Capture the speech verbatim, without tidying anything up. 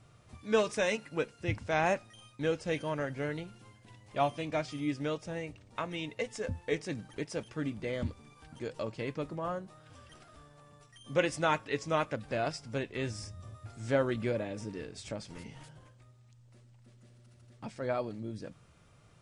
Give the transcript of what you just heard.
Miltank with Thick Fat. Miltank on our journey. Y'all think I should use Miltank? I mean, it's a, it's a, it's a pretty damn good, okay Pokemon. But it's not, it's not the best, but it is very good as it is. Trust me. I forgot what moves it.